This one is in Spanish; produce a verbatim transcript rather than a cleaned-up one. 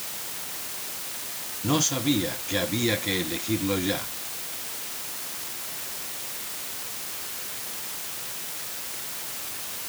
No sabía que había que elegirlo ya.